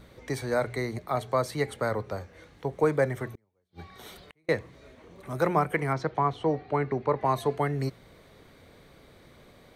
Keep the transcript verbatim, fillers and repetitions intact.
तीस हज़ार के आसपास ही एक्सपायर होता है, तो कोई बेनिफिट नहीं होगा इसमें, ठीक है। अगर मार्केट यहाँ से पाँच सौ पॉइंट ऊपर, पाँच सौ पॉइंट नीचे